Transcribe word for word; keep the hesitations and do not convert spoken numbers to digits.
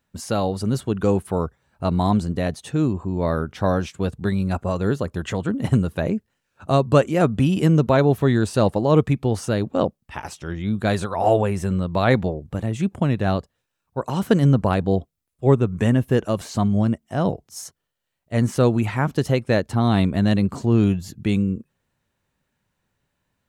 themselves, and this would go for uh, moms and dads too, who are charged with bringing up others, like their children, in the faith. Uh, but yeah, be in the Bible for yourself. A lot of people say, well, Pastor, you guys are always in the Bible. But as you pointed out, we're often in the Bible for the benefit of someone else. And so we have to take that time, and that includes being